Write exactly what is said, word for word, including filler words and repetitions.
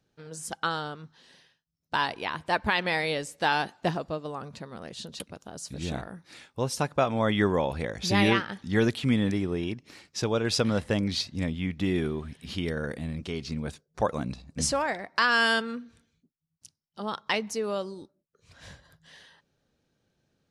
Um, but yeah, that primary is the the hope of a long-term relationship with us for yeah. sure. Well, let's talk about more your role here. So yeah, you're, yeah. you're the community lead. So what are some of the things, you know, you do here in engaging with Portland? Sure. Um, well, I do a,